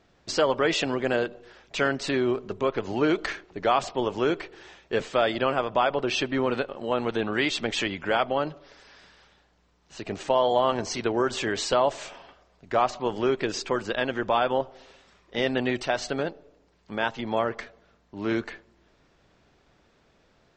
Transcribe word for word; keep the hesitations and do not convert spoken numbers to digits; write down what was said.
Celebration, we're going to turn to the book of Luke, the Gospel of Luke. If uh, you don't have a Bible, there should be one, of the, one within reach. Make sure you grab one so you can follow along and see the words for yourself. The Gospel of Luke is towards the end of your Bible in the New Testament. Matthew, Mark, Luke,